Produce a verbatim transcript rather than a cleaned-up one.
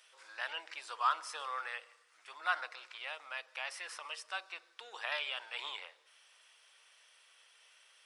Lenin की ज़ुबान से उन्होंने जुमला नकल किया, मैं कैसे समझता कि तू है या नहीं है।